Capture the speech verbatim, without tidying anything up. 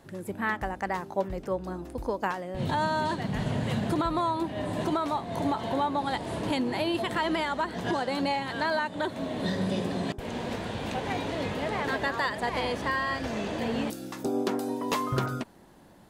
ถึงสิบห้ากรกฎาคมในตัวเมืองฟุกุโอกะเลยเออคุมามองคุมามองคุมาคุมามองอะไรเห็นไอ้คล้ายๆแมวปะหัวแดงๆน่ารักเนอะนากาตะสเตชัน